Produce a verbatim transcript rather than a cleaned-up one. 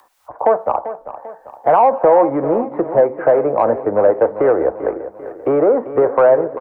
Of course not. And also, you need to take trading on a simulator seriously. It is different